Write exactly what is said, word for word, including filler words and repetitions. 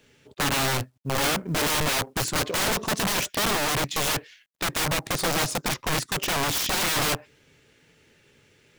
ktoré budeme odpisovať. Ono dokonca majú štyri úry, čiže tie tabulky sú zase trošku vyskočia vyššie, ale